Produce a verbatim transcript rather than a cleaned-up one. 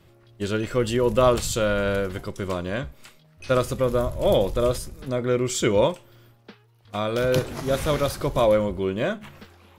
jeżeli chodzi o dalsze wykopywanie. Teraz to prawda... O, teraz nagle ruszyło. Ale ja cały czas kopałem ogólnie.